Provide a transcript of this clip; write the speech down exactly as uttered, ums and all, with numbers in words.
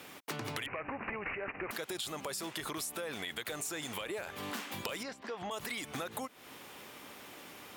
При покупке участка в коттеджном поселке Хрустальный до конца января поездка в Мадрид на куль...